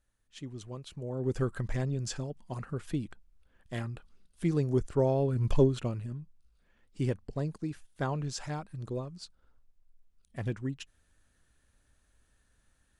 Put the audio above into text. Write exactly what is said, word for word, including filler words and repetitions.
She was once more, with her companion's help, on her feet, and, feeling withdrawal imposed on him, he had blankly found his hat and gloves, and had reached